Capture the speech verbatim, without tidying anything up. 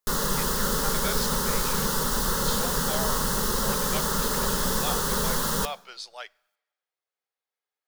kind of estimation, so far, are the numbers going to hold up? If I hold up is like